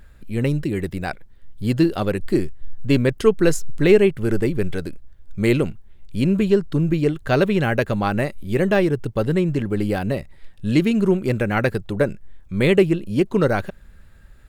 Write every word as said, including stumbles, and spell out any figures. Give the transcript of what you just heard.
இணைந்து எழுதினார், இது அவருக்கு தி மெட்ரோபிளஸ் பிளேரைட் விருதை வென்றது, மேலும் இன்பியல் துன்பியல் கலவை நாடகமான இரண்டாயிரத்து பதினைந்தில் வெளியான லிவிங் ரூம் என்ற நாடகத்துடன் மேடையில் இயக்குநராக.